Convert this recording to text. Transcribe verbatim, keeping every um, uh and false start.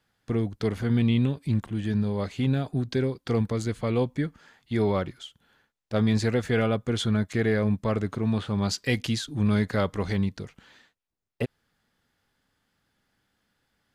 productor femenino, incluyendo vagina, útero, trompas de falopio y ovarios. También se refiere a la persona que hereda un par de cromosomas X, uno de cada progenitor.